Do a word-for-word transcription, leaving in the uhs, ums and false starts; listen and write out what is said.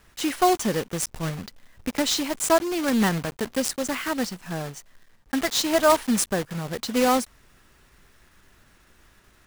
She faltered at this point, because she had suddenly remembered that this was a habit of hers, and that she had often spoken of it to the Os...